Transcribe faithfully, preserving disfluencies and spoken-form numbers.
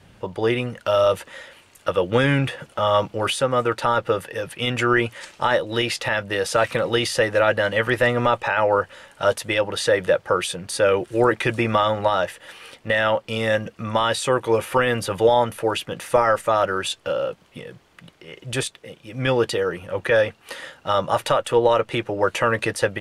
a bleeding of of a wound um, or some other type of, of injury, I at least have this. I can at least say that I've done everything in my power uh, to be able to save that person. So, or it could be my own life. Now, in my circle of friends of law enforcement, firefighters, uh, you know, just military, okay, um, I've talked to a lot of people where tourniquets have